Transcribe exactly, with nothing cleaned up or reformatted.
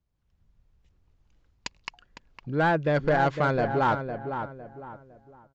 Black ƒe afã le black.